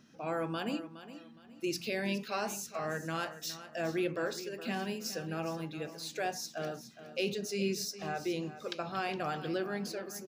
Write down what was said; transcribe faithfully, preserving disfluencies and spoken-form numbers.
borrow money. These carrying costs are not uh, reimbursed to the county, so not only do you have the stress of agencies uh, being put behind on delivering services